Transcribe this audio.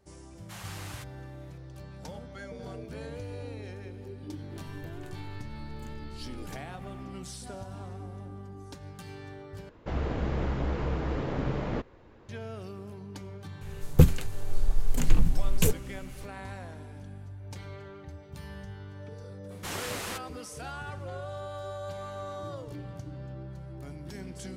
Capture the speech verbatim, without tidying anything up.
Hoping one day she'll have a new start. Once again fly away from the sorrow and into